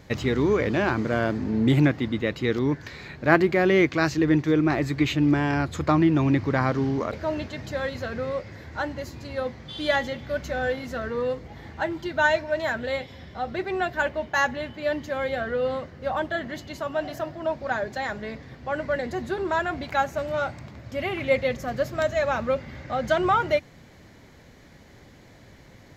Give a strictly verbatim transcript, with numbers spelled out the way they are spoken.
विद्यार्थीहरू हैन हाम्रा मेहनती विद्यार्थीहरू राधिकाले क्लास इलेभेन ट्वेल्भ मा एजुकेसनमा छुटाउनै नहुने कुराहरू कग्निटिभ थ्योरीजहरू अनि त्यसपछि यो पियाजेट को थ्योरीजहरू अनि ती बाहेक पनि हामीले विभिन्न खालको प्याब्लेटियन थ्योरीहरू यो अन्तर्दृष्टि सम्बन्धी सम्पूर्ण कुराहरू चाहिँ हामीले पढ्नुपर्ने हुन्छ जुन मानव विकाससँग धेरै रिलेटेड छ जसमा चाहिँ अब हाम्रो जन्मदेखि